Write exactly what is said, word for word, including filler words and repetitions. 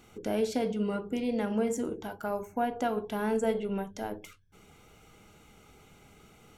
utaisha Jumapili na mwezi utakaofuata utaanza Jumatatu.